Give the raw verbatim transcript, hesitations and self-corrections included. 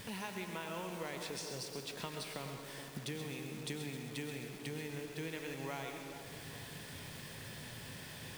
Having my own righteousness, which comes from doing, doing, doing, doing, doing everything right.